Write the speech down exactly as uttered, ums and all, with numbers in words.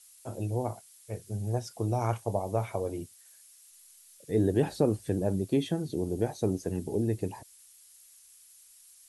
آه، اللي هو آآ الناس كلّها عارفة بعضها حواليه. اللي بيحصل في الapplications واللي بيحصل زي ما باقول لِك الح